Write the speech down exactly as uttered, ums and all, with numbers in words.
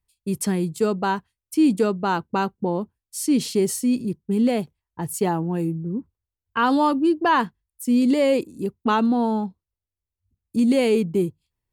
ìtàn ìjọba tí ìjọba àpapọ̀ sì ṣe sí ìpínlẹ̀ àti àwọn ìlú. Àwọn gbígbà tí ilé ìpamọ́ ilé-èdè